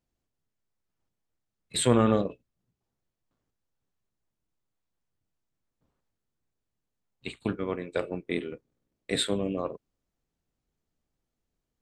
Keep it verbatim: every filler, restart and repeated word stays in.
Es un honor. Disculpe por interrumpirlo. Es un honor.